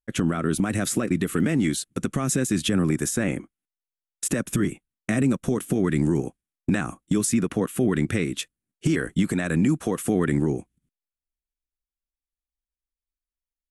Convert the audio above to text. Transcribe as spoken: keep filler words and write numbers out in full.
Spectrum routers might have slightly different menus, but the process is generally the same. Step three. Adding a port forwarding rule. Now, you'll see the port forwarding page. Here, you can add a new port forwarding rule.